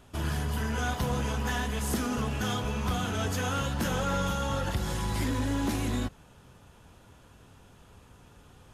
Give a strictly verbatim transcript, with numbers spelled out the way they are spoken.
흘러보여 나갈수록 너무 멀어졌던